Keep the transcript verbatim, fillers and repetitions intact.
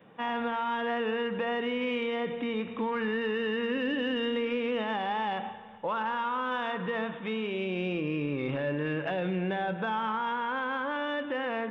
على البرية كلها وأعاد فيها الأمن بعد